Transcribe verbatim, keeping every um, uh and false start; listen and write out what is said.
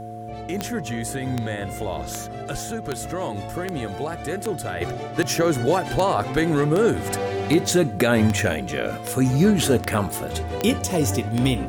Introducing Manfloss, a super strong premium black dental tape that shows white plaque being removed. It's a game changer for user comfort. It tasted mint